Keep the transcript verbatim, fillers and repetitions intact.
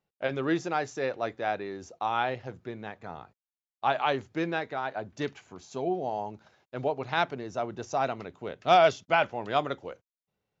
And the reason I say it like that is I have been that guy. I, I've been that guy. I dipped for so long. And what would happen is I would decide I'm going to quit. Ah, it's bad for me. I'm going to quit.